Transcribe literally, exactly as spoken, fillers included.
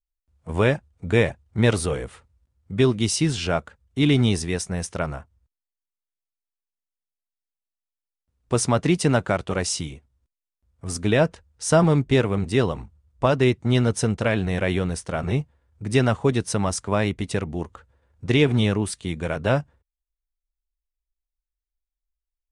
В. Г. Мирзоев. Белгесис Жак или неизвестная страна. Посмотрите на карту России. Взгляд самым первым делом падает не на центральные районы страны, где находятся Москва и Петербург, древние русские города,